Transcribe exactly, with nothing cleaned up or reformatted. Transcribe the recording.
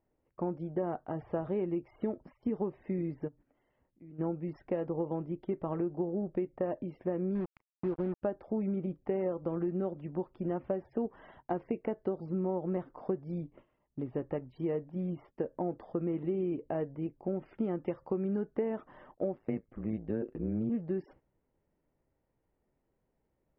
candidat à sa réélection, s'y refuse. Une embuscade revendiquée par le groupe État islamique sur une patrouille militaire dans le nord du Burkina Faso a fait quatorze morts mercredi. Les attaques djihadistes entremêlées à des conflits intercommunautaires ont fait plus de mille deux cents